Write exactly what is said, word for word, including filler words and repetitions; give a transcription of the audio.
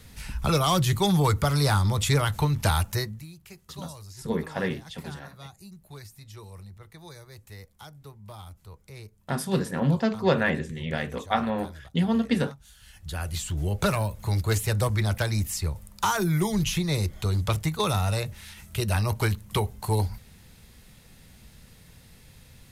Allora oggi con voi parliamo, ci raccontate di che cosa si accadeva in questi giorni, perché voi avete addobbato e あ、そうですね。重たくはないですね、意外と。あの、日本のピザ già di suo, però con questi addobbi natalizio all'uncinetto in particolare che danno quel tocco